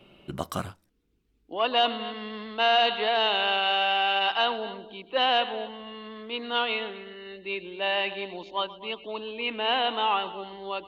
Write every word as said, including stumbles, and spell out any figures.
البقرة. ولما جاءهم كتاب من عند الله مصدق لما معهم